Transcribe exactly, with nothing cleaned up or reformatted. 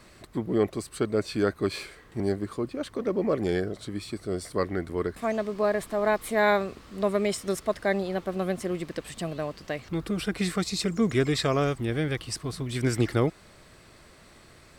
próbują to sprzedać i jakoś nie wychodzi, a szkoda, bo marnieje. Oczywiście to jest ładny dworek. Fajna by była restauracja, nowe miejsce do spotkań i na pewno więcej ludzi by to przyciągnęło tutaj. No to już jakiś właściciel był kiedyś, ale nie wiem w jaki sposób dziwny zniknął.